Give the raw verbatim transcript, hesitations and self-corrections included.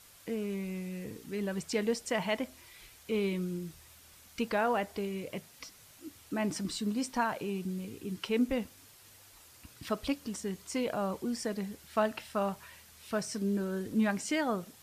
øh, eller hvis de har lyst til at have det. Øh, det gør jo, at, øh, at man som journalist har en, en kæmpe forpligtelse til at udsætte folk for, for sådan noget nuanceret